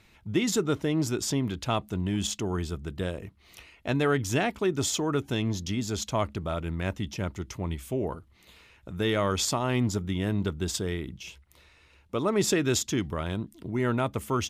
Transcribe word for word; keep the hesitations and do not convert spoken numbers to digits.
These are the things that seem to top the news stories of the day. And they're exactly the sort of things Jesus talked about in Matthew chapter twenty-four. They are signs of the end of this age. But let me say this too, Brian. We are not the first